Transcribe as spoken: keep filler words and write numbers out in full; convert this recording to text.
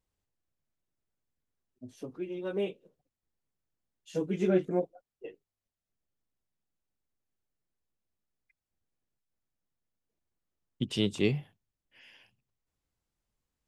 食事がね、食事がいつも一日